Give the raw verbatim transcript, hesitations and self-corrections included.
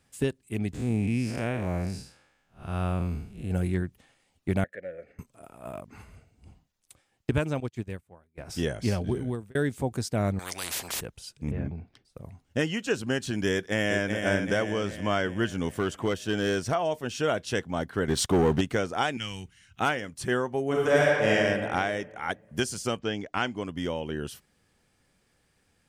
fit in between. Um, you know, you're you're not going to. Um, depends on what you're there for, I guess. Yes. You know, yeah. we're very focused on relationships, mm-hmm. and so. And you just mentioned it, and, and, and that was my original first question: is how often should I check my credit score? Because I know I am terrible with that, and I, I this is something I'm going to be all ears for.